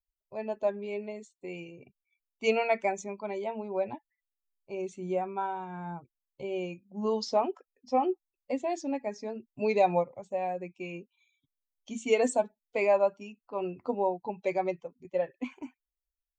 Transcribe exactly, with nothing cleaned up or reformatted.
Bueno, también, este, tiene una canción con ella muy buena, eh, se llama, eh, Glue Song Song. Esa es una canción muy de amor, o sea, de que quisiera estar pegado a ti con como con pegamento, literal.